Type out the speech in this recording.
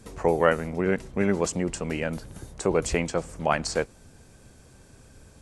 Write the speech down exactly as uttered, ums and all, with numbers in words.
Programming really, really was new to me and took a change of mindset.